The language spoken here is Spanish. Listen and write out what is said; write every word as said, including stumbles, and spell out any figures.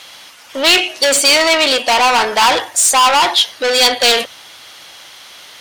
Rip decide debilitar a Vandal Savage mediante el